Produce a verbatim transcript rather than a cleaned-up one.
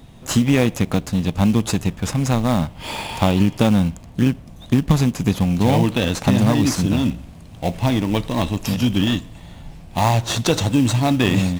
디비아이텍 같은 이제 반도체 대표 삼 사가 다 일단은 일 퍼센트대 정도 반등하고 있습니다. 업황 이런 걸 떠나서 주주들이 네. 아 진짜 자존심 상한데 네.